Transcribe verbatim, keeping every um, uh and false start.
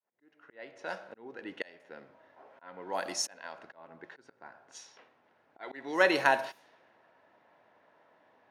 good creator and all that he gave them, and were rightly sent out of the garden because of that. Uh, we've already had